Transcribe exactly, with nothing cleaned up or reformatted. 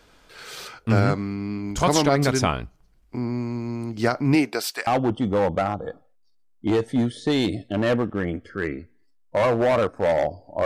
Mhm. Ähm, Trotz steigender Zahlen. Mm, ja, nee, das der. How would you go about it? If you see an evergreen tree or a waterfall or